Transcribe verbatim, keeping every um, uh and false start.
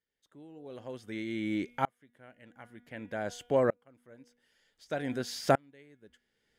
School will host the Africa and African Diaspora Conference starting this Sunday, the